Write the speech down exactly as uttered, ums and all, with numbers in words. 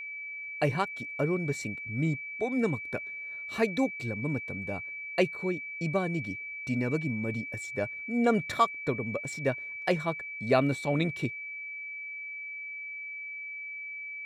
ꯑꯩꯍꯥꯛꯀꯤ ꯑꯔꯣꯟꯕꯁꯤꯡ ꯃꯤ ꯄꯨꯝꯅꯃꯛꯇ ꯍꯥꯏꯗꯣꯛꯂꯝꯕ ꯃꯇꯝꯗ ꯑꯩꯈꯣꯏ ꯏꯕꯥꯅꯤꯒꯤ ꯇꯤꯟꯅꯕꯒꯤ ꯃꯔꯤ ꯑꯁꯤꯗ ꯅꯝꯊꯥꯛ ꯇꯧꯔꯝꯕ ꯑꯁꯤꯗ ꯑꯩꯍꯥꯛ ꯌꯥꯝꯅ ꯁꯥꯎꯅꯤꯡꯈꯤ ꯫